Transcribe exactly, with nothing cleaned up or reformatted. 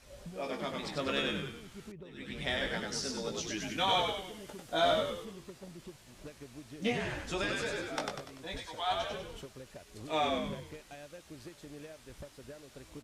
other companies coming in and wreaking havoc on the cymbal industry. No. Uh, yeah. So that's it. Uh, thanks for watching. Um,